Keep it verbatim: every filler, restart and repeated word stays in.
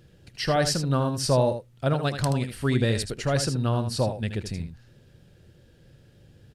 try some non-salt. I don't like calling it freebase, but try some non-salt nicotine.